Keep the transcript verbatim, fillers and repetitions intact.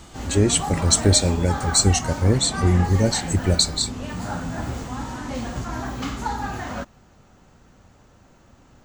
Regeix per l'espès albret dels seus carrers, avingudes i places.